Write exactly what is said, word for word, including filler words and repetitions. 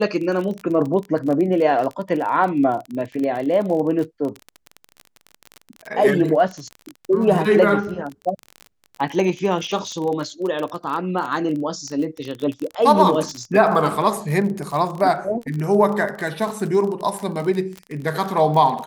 لك ان انا ممكن اربط لك ما بين العلاقات العامه ما في الاعلام وما بين الطب. اي يعني مؤسسه طبيه ازاي هتلاقي بقى؟ فيها هتلاقي فيها شخص هو مسؤول علاقات عامه عن المؤسسه اللي انت شغال فيه، اي طبعا مؤسسه. لا، ما انا خلاص فهمت خلاص بقى ان هو ك- كشخص بيربط اصلا ما بين الدكاتره وبعض.